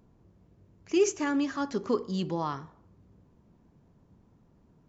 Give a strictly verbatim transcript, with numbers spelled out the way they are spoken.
Please tell me how to cook Yi Bua.